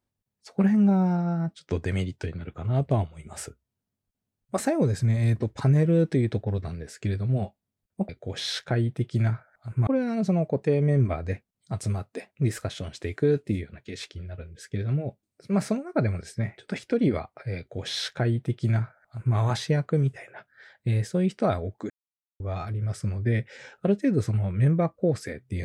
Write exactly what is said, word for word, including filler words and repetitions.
そこら辺がちょっとデメリットになるかなとは思います。まあ、最後ですね、えっと、パネルというところなんですけれども、こう、視界的な、まあ、これはその固定メンバーで集まってディスカッションしていくっていうような形式になるんですけれども、まあ、その中でもですね、ちょっと一人は、えー、こう、視界的な回し役みたいな、えー、そういう人は多くはありますので、ある程度そのメンバー構成っていう